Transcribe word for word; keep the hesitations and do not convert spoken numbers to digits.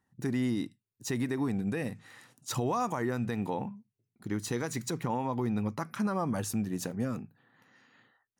의혹들이 제기되고 있는데 저와 관련된 거 그리고 제가 직접 경험하고 있는 거 딱 하나만 말씀드리자면